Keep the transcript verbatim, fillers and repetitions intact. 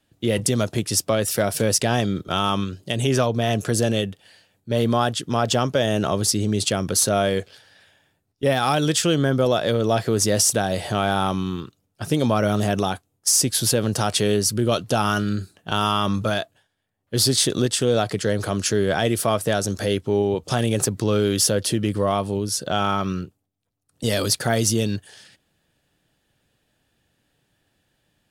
yeah, Dimmer picked us both for our first game. Um, and his old man presented me my my jumper and obviously him his jumper. So yeah, I literally remember like it was like it was yesterday. I um I think I might have only had like six or seven touches. We got done, um, but it was literally like a dream come true. eighty-five thousand people playing against the Blues, so two big rivals. Um, yeah, it was crazy. And